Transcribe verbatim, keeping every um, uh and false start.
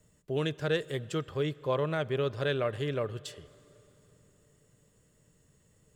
ପୁଣି ଥରେ ଏକଜୁଟ ହୋଇ କରୋନା ବିରୋଧରେ ଲଢ଼େଇ ଲଢ଼ୁଛି ।